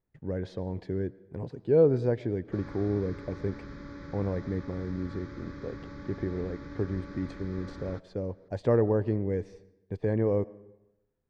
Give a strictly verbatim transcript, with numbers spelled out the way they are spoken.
write a song to it, and I was like, yo, this is actually like pretty cool. Like I think I want to like make my own music and like get people to like produce beats for me and stuff. So I started working with Nathaniel Oak,